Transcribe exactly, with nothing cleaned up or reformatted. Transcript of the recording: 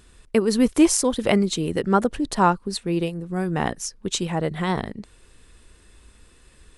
It was with this sort of energy that Mother Plutarque was reading the romance which she had in hand.